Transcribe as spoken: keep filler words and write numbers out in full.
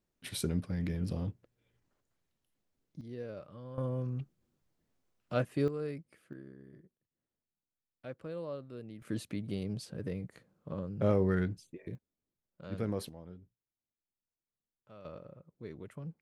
interested in playing games on? Yeah, um, I feel like for I played a lot of the Need for Speed games, I think, on Oh, weird. P C. You play And Most Wanted. uh, wait, which one?